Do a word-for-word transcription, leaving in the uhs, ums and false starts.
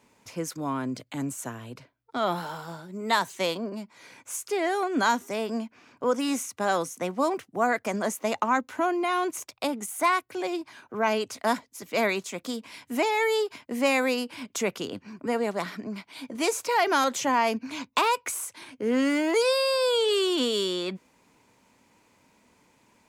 his wand and sighed. Oh, nothing. Still nothing. Well, these spells, they won't work unless they are pronounced exactly right. Uh, it's very tricky. Very, very tricky. This time I'll try X lead.